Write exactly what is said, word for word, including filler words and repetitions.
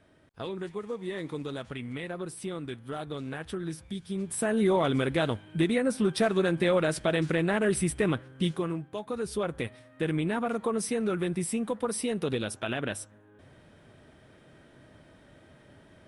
Aún recuerdo bien cuando la primera versión de Dragon Naturally Speaking salió al mercado. Debíamos luchar durante horas para entrenar el sistema, y con un poco de suerte, terminaba reconociendo el veinticinco por ciento de las palabras.